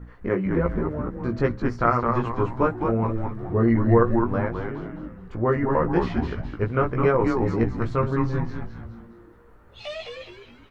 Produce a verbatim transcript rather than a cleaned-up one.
you know, you definitely want to take this time and just reflect on where you were last year to where you are this year, if nothing else. And if for some reason